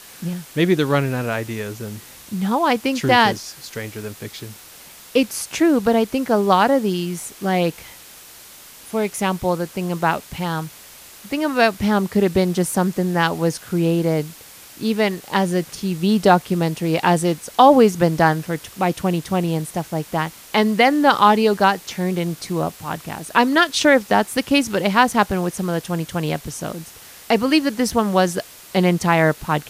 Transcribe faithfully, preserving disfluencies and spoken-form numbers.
Yeah. Maybe they're running out of ideas, and no, I think truth that is stranger than fiction. It's true, but I think a lot of these, like, for example, the thing about Pam, the thing about Pam could have been just something that was created even as a T V documentary, as it's always been done for by twenty twenty and stuff like that. And then the audio got turned into a podcast. I'm not sure if that's the case, but it has happened with some of the twenty twenty episodes. I believe that this one was an entire podcast.